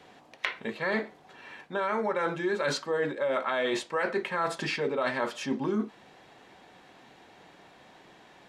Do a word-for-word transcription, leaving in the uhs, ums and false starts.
Okay. Now what I'm doing is I squared, uh, I spread the cards to show that I have two blue.